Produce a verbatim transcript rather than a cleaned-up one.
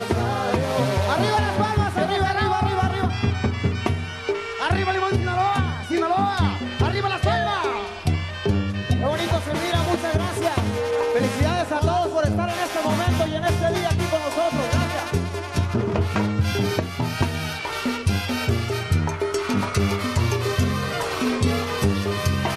Arriba las palmas, arriba, arriba, arriba, arriba. Arriba Limón, Sinaloa, Sinaloa. Arriba las palmas. Qué bonito se mira, muchas gracias. Felicidades a todos por estar en este momento y en este día aquí con nosotros. Gracias.